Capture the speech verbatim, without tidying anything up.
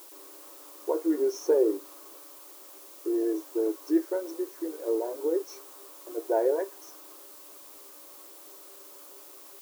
what we will say is the difference between a language and a dialect